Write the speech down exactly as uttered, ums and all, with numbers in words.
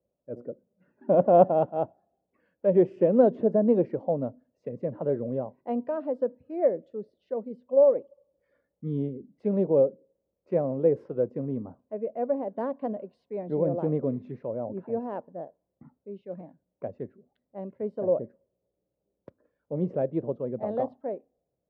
That's good. 但是神呢，却在那个时候呢，显现他的荣耀。And God has appeared to show His glory. 你经历过这样类似的经历吗？ Have you ever had that kind of experience? 如果你经历过，你举手让我看。If you have that, raise your hand. 感谢主。And praise the Lord. 我们一起来低头做一个祷告。And let's pray.